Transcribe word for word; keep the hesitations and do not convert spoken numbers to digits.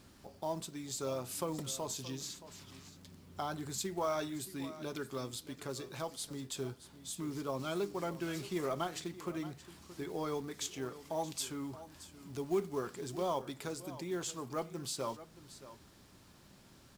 onto these uh, foam sausages, and you can see why I use the leather gloves, because it helps me to smooth it on. Now look what I'm doing here. I'm actually putting the oil mixture onto the woodwork as well, because the deer sort of rub themselves.